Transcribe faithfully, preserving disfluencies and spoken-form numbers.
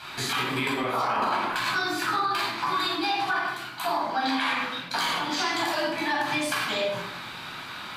Can't, can't it get quite hot when, when trying to open up this bit?